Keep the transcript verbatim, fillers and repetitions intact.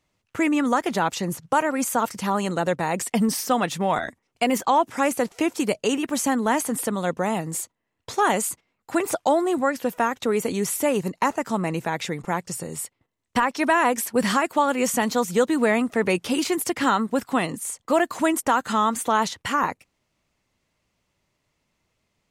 premium luggage options, buttery soft Italian leather bags, and so much more. And is all priced at fifty to eighty percent less than similar brands. Plus, Quince only works with factories that use safe and ethical manufacturing practices. Pack your bags with high-quality essentials you'll be wearing for vacations to come with Quince. Go to quince.com slash pack